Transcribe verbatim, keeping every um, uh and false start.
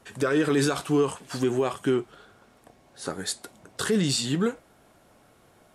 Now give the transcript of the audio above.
Derrière les artworks, vous pouvez voir que ça reste très lisible.